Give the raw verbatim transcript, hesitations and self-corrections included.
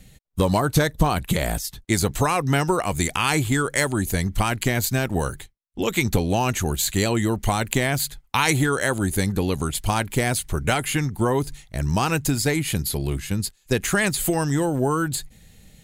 The MarTech Podcast is a proud member of the I Hear Everything Podcast Network. Looking to launch or scale your podcast? I Hear Everything delivers podcast production, growth, and monetization solutions that transform your words